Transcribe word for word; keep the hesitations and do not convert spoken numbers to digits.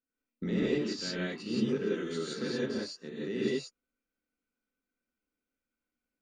mees rääkis intervjuus ka sellest, et Eesti